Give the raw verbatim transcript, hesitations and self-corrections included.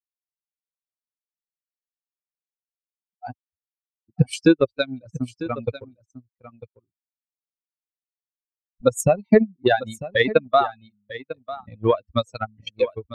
أنت مش هتقدر تعمل أساسًا الكلام ده كله. الكلام ده كله. بس هل حلم يعني بعيدًا بقى يعني بعيدًا بقى عن الوقت مثلًا مش